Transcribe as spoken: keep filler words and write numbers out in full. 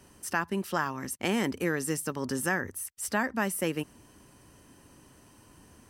stopping flowers, and irresistible desserts. Start by saving